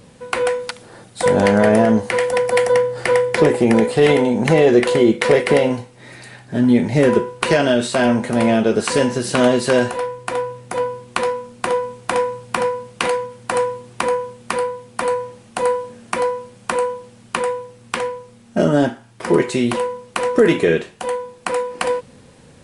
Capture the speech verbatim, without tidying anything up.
So there I am clicking the key, and you can hear the key clicking, and you can hear the piano sound coming out of the synthesizer. And they're pretty, pretty good.